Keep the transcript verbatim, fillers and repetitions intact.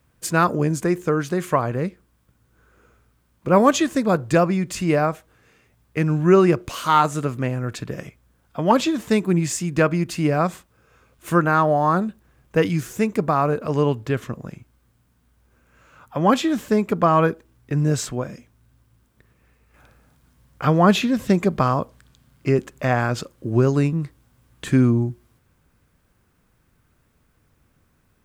It's not Wednesday, Thursday, Friday. But I want you to think about W T F in really a positive manner today. I want you to think when you see W T F for now on, that you think about it a little differently. I want you to think about it in this way. I want you to think about it as willing to